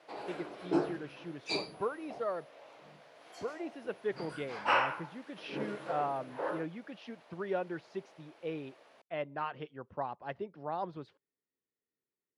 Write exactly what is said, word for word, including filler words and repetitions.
I think it's easier to shoot a score. Birdies are, birdies is a fickle game, because you know, you could shoot, um, you know, you could shoot three under sixty-eight and not hit your prop. I think Rahm's was